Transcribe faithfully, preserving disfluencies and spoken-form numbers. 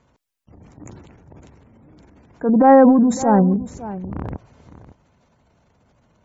Когда я буду Саней.